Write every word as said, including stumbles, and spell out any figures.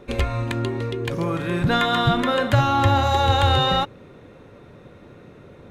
Guru Ramdas.